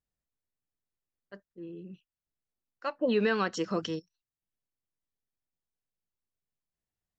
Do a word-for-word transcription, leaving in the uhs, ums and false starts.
맞지. 카페 유명하지, 거기.